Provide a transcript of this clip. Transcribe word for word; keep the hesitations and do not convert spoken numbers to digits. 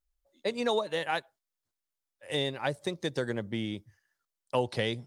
And you know what? I and I think that they're going to be okay